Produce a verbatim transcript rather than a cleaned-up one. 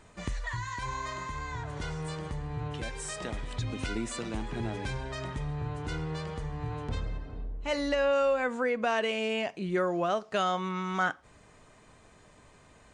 Get stuffed with Lisa Lampanelli. Hello, everybody. You're welcome.